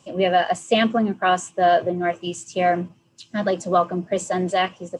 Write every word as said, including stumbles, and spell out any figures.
We have a, a sampling across the, the Northeast here. I'd like to welcome Chris Senzak. He's the